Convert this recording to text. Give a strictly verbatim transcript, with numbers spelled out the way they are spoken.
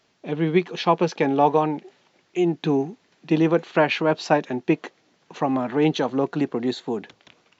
Every week shoppers can log on into Delivered Fresh website and pick from A range of locally produced food